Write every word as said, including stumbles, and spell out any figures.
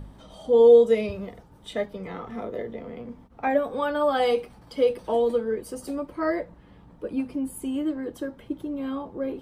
holding, checking out how they're doing. I don't want to like take all the root system apart, but you can see the roots are peeking out right